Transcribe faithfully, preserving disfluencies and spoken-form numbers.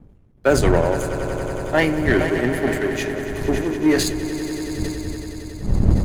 Bazarov pioneered the infiltration of covertly